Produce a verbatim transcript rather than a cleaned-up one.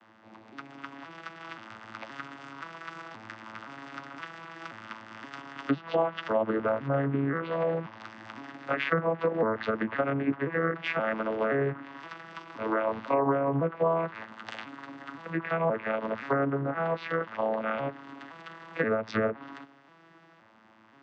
This clock's probably about ninety years old. I sure hope it works. I'd be kind of neat to hear it chiming away around, around the clock. It'd be kind of like having a friend in the house here calling out. Okay, that's it.